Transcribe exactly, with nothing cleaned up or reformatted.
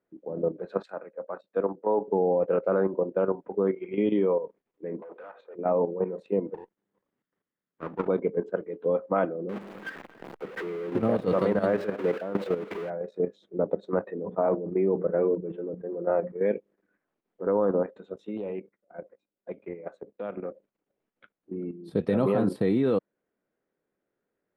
Y cuando empezás a recapacitar un poco o a tratar de encontrar un poco de equilibrio, le encontrás el lado bueno siempre. Tampoco hay que pensar que todo es malo, ¿no? Porque en mi No, caso también a totalmente. veces me canso de que a veces una persona esté enojada conmigo por algo que yo no tengo nada que ver. Pero bueno, esto es así, hay, hay, hay que aceptarlo. ¿Se Y te enojan también, seguido?